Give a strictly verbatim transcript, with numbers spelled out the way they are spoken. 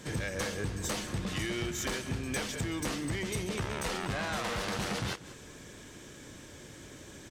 As you sit next to me now.